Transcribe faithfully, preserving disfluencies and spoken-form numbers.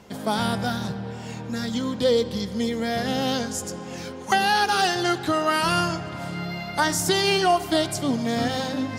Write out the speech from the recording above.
Father, now you they give me rest. When I look around, I see your faithfulness.